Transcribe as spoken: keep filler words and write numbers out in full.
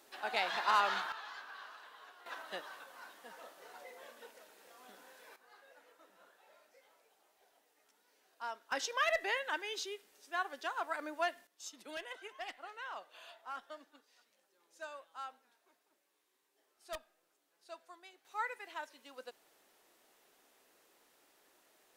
Okay. Um, um, uh, she might have been. I mean, she, she's out of a job, right? I mean, what? She doing anything? I don't know. Um, so, um, so, so for me, part of it has to do with the